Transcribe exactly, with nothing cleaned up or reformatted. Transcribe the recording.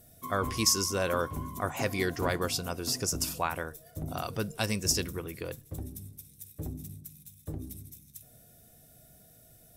are pieces that are, are heavier dry brush than others because it's flatter. Uh, but I think this did really good.